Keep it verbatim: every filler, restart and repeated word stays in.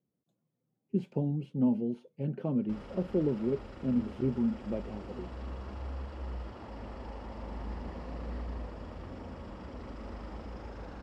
His poems, novels, and comedies are full of wit and exuberant vitality.